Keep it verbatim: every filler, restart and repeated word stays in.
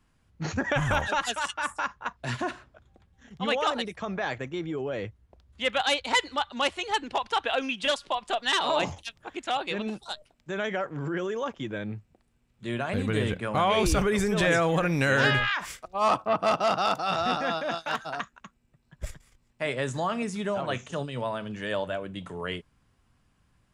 Wow. You oh my wanted God. me to come back. That gave you away. Yeah, but I hadn't. My, my thing hadn't popped up. It only just popped up now. Oh. I didn't have a fucking target. Then, what the fuck? Then I got really lucky. Then. Dude, I need to go. Oh, hey, somebody's in jail. What a nerd. Hey, as long as you don't was... like kill me while I'm in jail, that would be great.